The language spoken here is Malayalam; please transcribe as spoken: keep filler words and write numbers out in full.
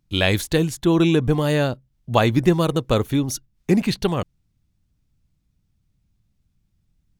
ലൈഫ്സ്റ്റൈൽ സ്റ്റോറിൽ ലഭ്യമായ വൈവിധ്യമാർന്ന പെർഫ്യൂമ്സ് എനിക്ക് ഇഷ്ടമാണ്.